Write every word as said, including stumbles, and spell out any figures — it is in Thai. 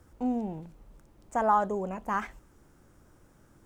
อืมจะรอดูนะจ๊ะ